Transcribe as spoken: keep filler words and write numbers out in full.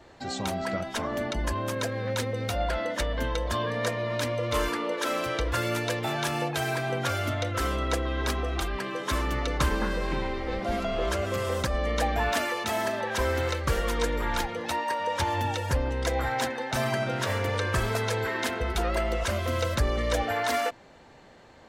songs dot com.